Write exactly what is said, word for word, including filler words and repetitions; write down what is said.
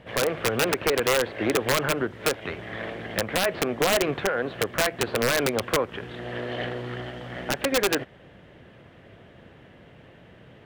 plane for an indicated airspeed of one hundred fifty and tried some gliding turns for practice and landing approaches. I figured it